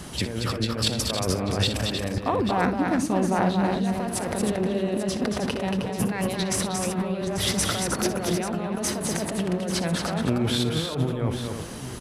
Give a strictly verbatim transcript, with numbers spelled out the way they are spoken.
Chodzi o często razem właśnie ten dzień. Oba są ważne, żeby dać to takie znanie, że są i że wszystko, co robią. Bez faceta też było ciężko. Myślę, że obu nie